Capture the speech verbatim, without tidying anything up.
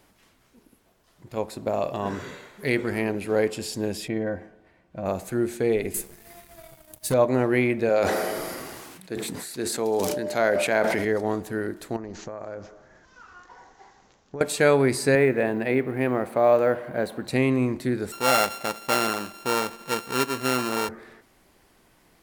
It talks about um, Abraham's righteousness here uh, through faith. So I'm going to read uh, this whole entire chapter here, one through twenty-five. What shall we say then? Abraham our father, as pertaining to the flesh, hath found. For if Abraham were